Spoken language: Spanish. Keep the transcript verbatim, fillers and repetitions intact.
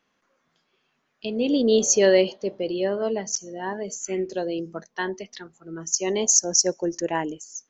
En el inicio de este período la ciudad es centro de importantes transformaciones socio-culturales.